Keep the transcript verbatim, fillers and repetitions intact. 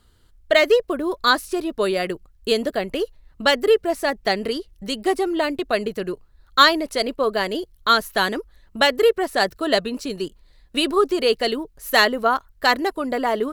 ప్రదీపుడు ఆశ్చర్యపోయాడు, ఎందుకంటే, బద్రీప్రసాద్ తండ్రి దిగ్గజంలాంటి పండితుడు, ఆయన చనిపోగానే, ఆ స్థానం బద్రీప్రసాద్ కు లభించింది, విభూతిరేఖలూ శాలువా కర్ణకుండలాలు